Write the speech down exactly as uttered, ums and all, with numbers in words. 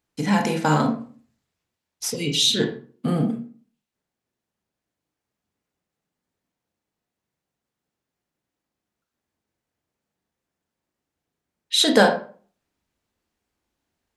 其他地方，所以是，嗯。是的。